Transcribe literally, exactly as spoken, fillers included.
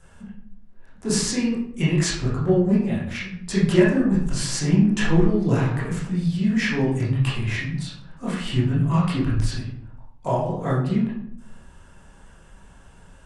The same inexplicable wing action, together with the same total lack of the usual indications of human occupancy, all argued